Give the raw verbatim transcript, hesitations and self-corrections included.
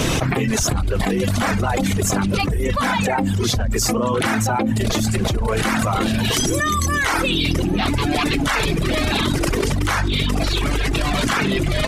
I mean, it's time to live my life. It's time to live my die. Wish I could slow down time and just enjoy the vibe. No mercy!